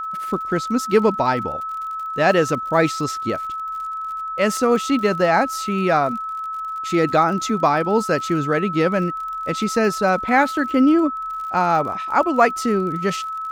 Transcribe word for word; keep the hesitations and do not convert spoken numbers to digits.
for Christmas, give a Bible. That is a priceless gift. And so she did that. She uh, she had gotten two Bibles that she was ready to give, and, and she says, uh, Pastor, can you, uh, I would like to just